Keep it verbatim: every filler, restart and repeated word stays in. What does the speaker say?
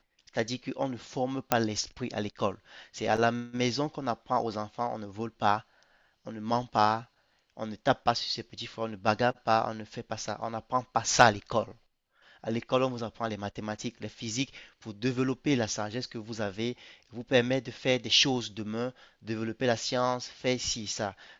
C'est-à-dire qu'on ne forme pas l'esprit à l'école. C'est à la maison qu'on apprend aux enfants, on ne vole pas, on ne ment pas, on ne tape pas sur ses petits frères, on ne bagarre pas, on ne fait pas ça. On n'apprend pas ça à l'école. À l'école, on vous apprend les mathématiques, les physiques pour développer la sagesse que vous avez, vous permet de faire des choses demain, développer la science, faire ci, ça.